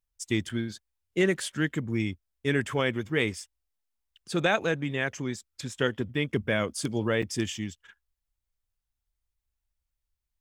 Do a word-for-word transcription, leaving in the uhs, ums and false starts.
States was inextricably intertwined with race. So that led me naturally to start to think about civil rights issues